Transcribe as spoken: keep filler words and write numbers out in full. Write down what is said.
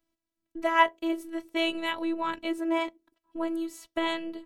That is the thing that we want, isn't it? When you spend